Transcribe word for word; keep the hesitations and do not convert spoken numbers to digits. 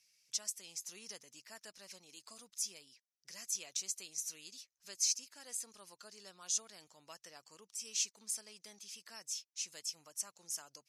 Această instruire dedicată prevenirii corupției. Grație acestei instruiri, veți ști care sunt provocările majore în combaterea corupției și cum să le identificați și veți învăța cum să adoptați